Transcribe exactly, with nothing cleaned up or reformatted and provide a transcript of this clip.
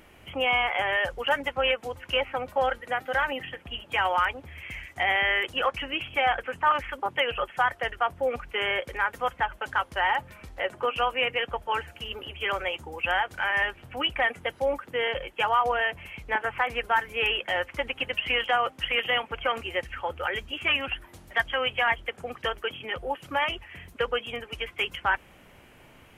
Urzędy wojewódzkie są koordynatorami wszystkich działań i oczywiście zostały w sobotę już otwarte dwa punkty na dworcach P K P w Gorzowie Wielkopolskim i w Zielonej Górze. W weekend te punkty działały na zasadzie bardziej wtedy, kiedy przyjeżdżały, przyjeżdżają pociągi ze wschodu, ale dzisiaj już zaczęły działać te punkty od godziny ósmej do godziny dwudziestej czwartej.